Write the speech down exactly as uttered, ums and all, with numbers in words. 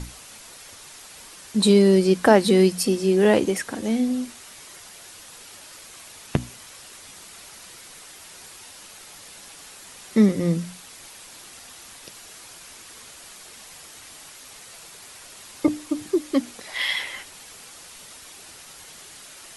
じゅうじかじゅういちじぐらいですかね。うんうん。